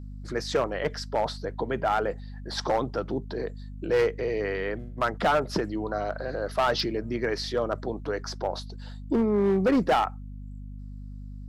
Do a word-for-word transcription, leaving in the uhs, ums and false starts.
riflessione ex post e come tale sconta tutte le eh, mancanze di una eh, facile digressione appunto ex post. In verità